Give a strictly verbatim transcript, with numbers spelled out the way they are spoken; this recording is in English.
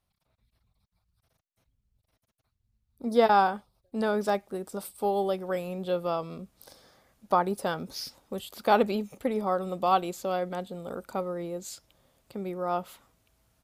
Yeah. No, exactly. It's a full like range of um body temps, which has got to be pretty hard on the body, so I imagine the recovery is can be rough.